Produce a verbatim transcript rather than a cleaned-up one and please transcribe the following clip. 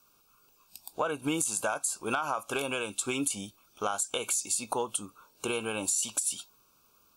What it means is that we now have three hundred twenty plus x is equal to three hundred sixty.